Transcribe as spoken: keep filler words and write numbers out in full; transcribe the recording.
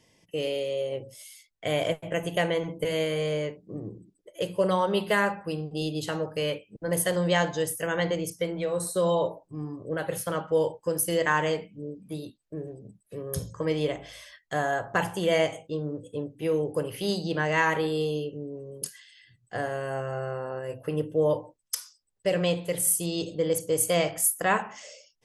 che è, è praticamente mh, economica, quindi diciamo che non essendo un viaggio estremamente dispendioso, mh, una persona può considerare mh, di, mh, mh, come dire, eh, partire in, in più con i figli, magari, mh, eh, e quindi può permettersi delle spese extra.